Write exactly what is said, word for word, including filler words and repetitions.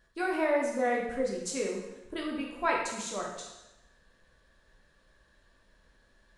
Your hair is very pretty too, but it would be quite too short.